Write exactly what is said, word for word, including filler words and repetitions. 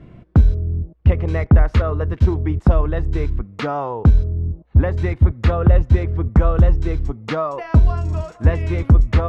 Can't connect our soul, let the truth be told. Let's dig for gold. Let's dig for gold, let's dig for gold, let's dig for gold. Let's dig for gold.